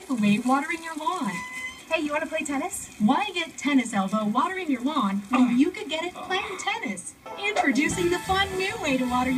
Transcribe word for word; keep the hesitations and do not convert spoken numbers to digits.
watering your lawn. Hey, you want to play tennis? Why get tennis elbow watering your lawn when you could get it playing tennis? Introducing the fun new way to water your